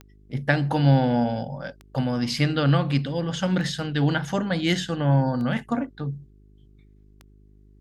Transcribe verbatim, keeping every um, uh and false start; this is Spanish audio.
Están como, como diciendo, no, que todos los hombres son de una forma y eso no, no es correcto.